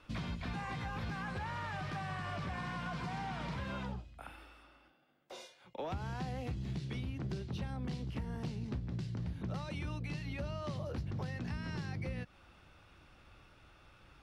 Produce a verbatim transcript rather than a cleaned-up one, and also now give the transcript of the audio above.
Why be the charming kind? Oh, you'll get yours when I get